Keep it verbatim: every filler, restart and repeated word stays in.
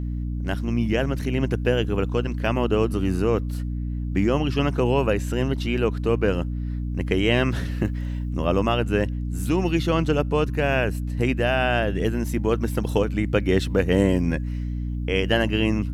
אנחנו מיד מתחילים את הפרק, אבל קודם כמה הודעות זריזות. ביום ראשון הקרוב, ה-עשרים ותשעה לאוקטובר, נקיים, נורא לומר את זה, זום ראשון של הפודקאסט. היי דד, איזה נסיבות משמחות להיפגש בהן. דנה גרין